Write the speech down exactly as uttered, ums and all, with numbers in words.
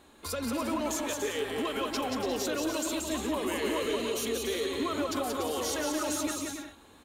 nueve uno siete, nueve ocho uno, cero uno siete nueve, nueve uno siete, nueve ocho uno, cero uno siete.